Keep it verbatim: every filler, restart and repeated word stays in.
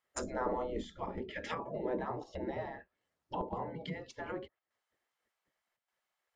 از نمایشگاه کتاب اومدم خونه، بابام میگه چرا